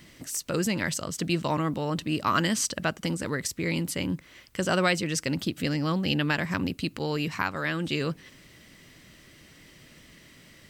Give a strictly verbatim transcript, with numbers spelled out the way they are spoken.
exposing ourselves, to be vulnerable and to be honest about the things that we're experiencing, because otherwise you're just going to keep feeling lonely no matter how many people you have around you.